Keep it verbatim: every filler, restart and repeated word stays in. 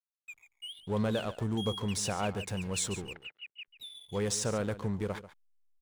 وملأ قلوبكم سعادة وسرور، ويسر لكم برحمته